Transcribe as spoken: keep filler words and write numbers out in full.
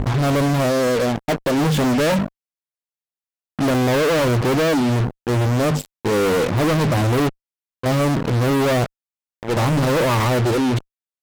احنا لما حتى الموسم ده لما وقعوا كده الناس هجمت عليه، فاهم اللي هو يا جدعان هيقع عادي، ايه